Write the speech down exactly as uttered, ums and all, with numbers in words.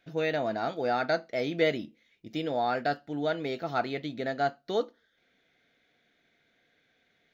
හොයනවා නම් ඔයාටත් ඇයි බැරි. ඉතින් ඔයාලටත් පුළුවන් මේක හරියට ඉගෙන ගත්තොත්